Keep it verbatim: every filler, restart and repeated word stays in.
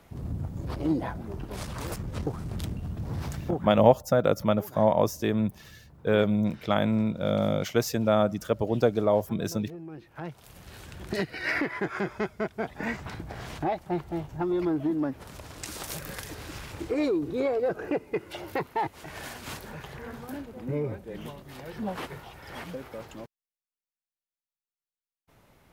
Meine Hochzeit, als meine Frau aus dem ähm, kleinen äh, Schlösschen da die Treppe runtergelaufen ist und ich...